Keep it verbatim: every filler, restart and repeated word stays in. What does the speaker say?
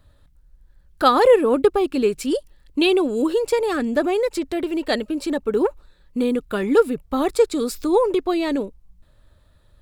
Car రోడ్డుపైకి లేచి, నేను ఊహించని అందమైన చిట్టడవిని కనిపించినప్పుడు నేను కళ్ళు విప్పార్చి చూస్తూ ఉండిపోయాను.